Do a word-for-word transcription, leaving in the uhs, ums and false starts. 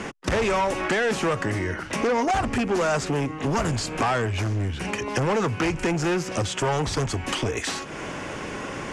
Hey y'all, Darius Rucker here. You know, a lot of people ask me, what inspires your music? And one of the big things is a strong sense of place.